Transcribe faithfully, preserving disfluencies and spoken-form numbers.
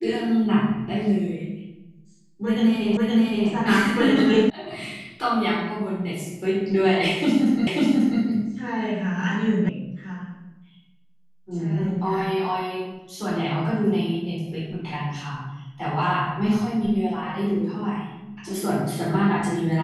เรื่องหนังได้เลยบน Netflix บน Netflix นะคะบน Netflix ต้องย้ำว่าบน Netflix ด้วย ใช่ค่ะอันหนึ่งในค่ะอืใช่มออค่ะยออยส่วนใหญ่ออยก็ดูใน Netflix เหมือนกันค่ะแต่ว่าไม่ค่อยมีเวลาได้ดูเท่าไหร่อาจจะส่วนส่วนมากอาจจะมีเวลา